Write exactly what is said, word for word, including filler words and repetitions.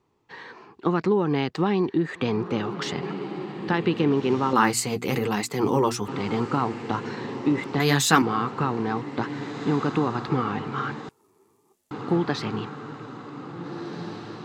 ovat luoneet vain yhden teoksen, tai pikemminkin valaisseet erilaisten olosuhteiden kautta yhtä ja samaa kauneutta, jonka tuovat maailmaan. Kultaseni.